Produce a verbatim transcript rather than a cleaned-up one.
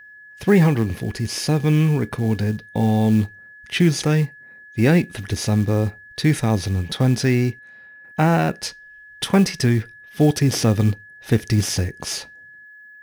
three hundred forty-seven, recorded on Tuesday, the eighth of December, two thousand twenty, at twenty-two forty-seven fifty-six.